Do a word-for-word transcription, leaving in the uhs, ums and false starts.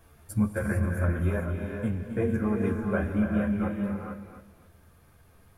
Mismo terreno familiar en Pedro de Valdivia Norte.